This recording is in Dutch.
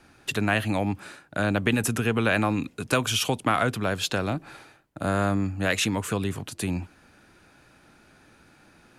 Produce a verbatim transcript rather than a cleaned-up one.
De neiging om uh, naar binnen te dribbelen en dan telkens een schot maar uit te blijven stellen. Um, ja, ik zie hem ook veel liever op de tien.